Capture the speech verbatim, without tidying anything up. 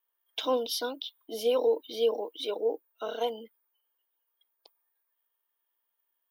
trente-cinq zéro zéro zéro Rennes